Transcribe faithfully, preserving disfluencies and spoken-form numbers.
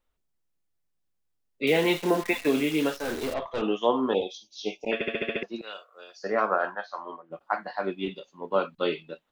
يعني أنتِ ممكن تقولي لي مثلًا إيه أكتر نظام أنتِ شايفاه نتيجة سريعة مع الناس عمومًا، لو حد حابب يبدأ في موضوع الdiet ده؟